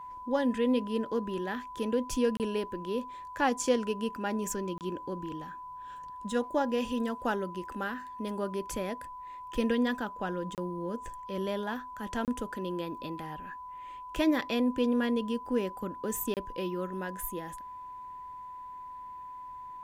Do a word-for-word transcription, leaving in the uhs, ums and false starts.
wuondre ni gin obila kendo tiyo gi lepgi kaachiel gi gik ma nyiso ni gin obila. Jokuoge hinyo kwalo gik ma nengogi tek kendo nyaka kwalo jowuoth e lela kata mtokni ng'eny e ndara. Kenya en piny ma nigi kuwe kod osiep e yor mag siasa.